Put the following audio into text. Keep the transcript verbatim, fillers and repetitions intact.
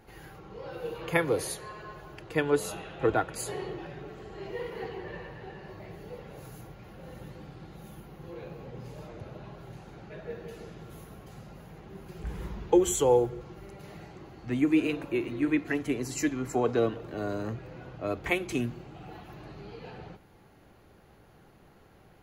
Canvas, Canvas products. Also, the U V ink, U V printing is suitable for the uh, uh, painting.